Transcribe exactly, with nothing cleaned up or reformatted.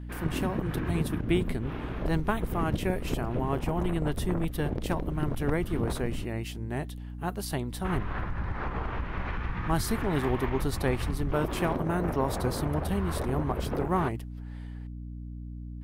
from Cheltenham to Painswick Beacon, then back via Churchtown while joining in the two metre Cheltenham Amateur Radio Association net at the same time. My signal is audible to stations in both Cheltenham and Gloucester simultaneously on much of the ride.